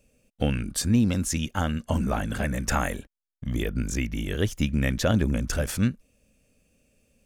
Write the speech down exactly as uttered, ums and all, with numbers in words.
Und nehmen Sie an Online-Rennen teil. Werden Sie die richtigen Entscheidungen treffen?